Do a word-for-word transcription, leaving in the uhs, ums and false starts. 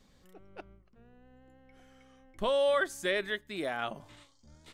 Poor Cedric the Owl.